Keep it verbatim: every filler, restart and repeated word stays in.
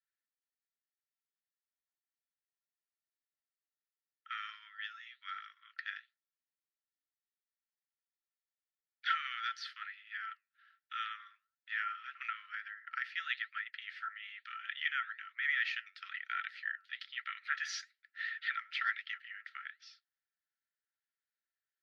Oh, really? Wow, okay. Oh, that's funny, yeah. Um, yeah, I don't know either. I feel like it might be for me, but you never know. Maybe I shouldn't tell you that if you're thinking about medicine and I'm trying to give you advice.